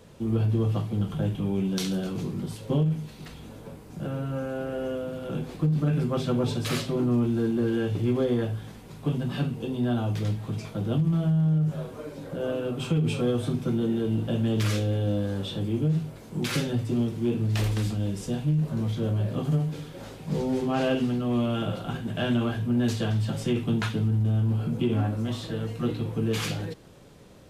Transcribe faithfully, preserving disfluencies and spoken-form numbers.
الواحد يوافق بين القراية والسبور. أه كنت مركز برشا برشا سيرتو انه الهواية كنت نحب اني نلعب كرة القدم. أه بشوية بشوية وصلت للآمال شبيبة، وكان اهتمام كبير من الزمالك الساحلي ومشاريع أخرى. ومع العلم انه انا واحد من الناس يعني شخصيا كنت من محبي يعني مش بروتوكولات.